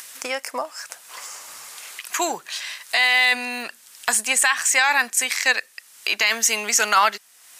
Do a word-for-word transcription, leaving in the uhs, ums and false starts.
dir gemacht? Puh, ähm, also die sechs Jahre haben sicher in dem Sinn wie so nah